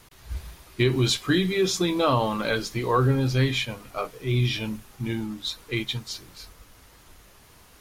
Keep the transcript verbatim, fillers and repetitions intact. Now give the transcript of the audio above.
It was previously known as the Organization of Asian News Agencies.